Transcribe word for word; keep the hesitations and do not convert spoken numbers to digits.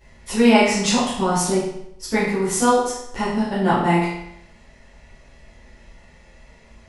three eggs and chopped parsley. Sprinkle with salt, pepper and nutmeg.